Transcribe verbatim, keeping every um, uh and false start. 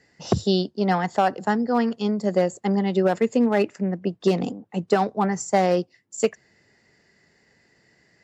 he, you know, I thought if I'm going into this, I'm going to do everything right from the beginning. I don't want to say six